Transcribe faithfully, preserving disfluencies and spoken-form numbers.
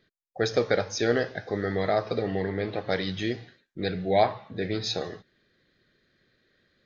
Questa operazione è commemorata da un monumento a Parigi, nel Bois de Vincennes.